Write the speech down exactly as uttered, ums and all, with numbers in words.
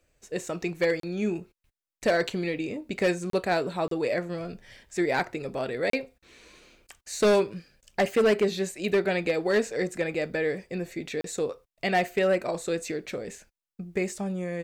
is something very new to our community, because look at how the way everyone is reacting about it, right? So I feel like it's just either going to get worse or it's going to get better in the future. So, and I feel like also it's your choice based on your